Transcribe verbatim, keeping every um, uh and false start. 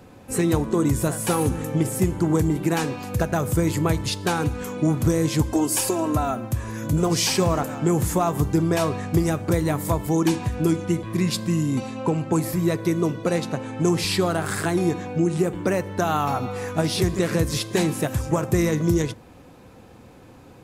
Sem autorização, me sinto emigrante, cada vez mais distante, o beijo consola. Não chora, meu favo de mel, minha abelha favorita, noite triste, com poesia que não presta, não chora rainha, mulher preta, a gente é resistência, guardei as minhas